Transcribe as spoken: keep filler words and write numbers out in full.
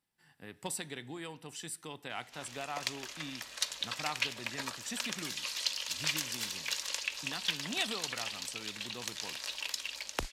posegregują to wszystko, te akta z garażu i naprawdę będziemy tych wszystkich ludzi widzieć w więzieniu. Inaczej nie wyobrażam sobie odbudowy Polski.